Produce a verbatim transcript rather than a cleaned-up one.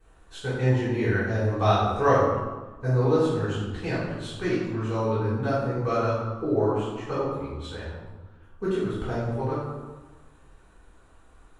engineer had him by the throat, and the listener's attempt to speak resulted in nothing but a hoarse, choking sound, which it was painful to